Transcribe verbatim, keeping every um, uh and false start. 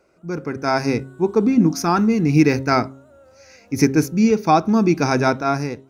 भर पड़ता है, वो कभी नुकसान में नहीं रहता। इसे तस्बीह फातिमा भी कहा जाता है।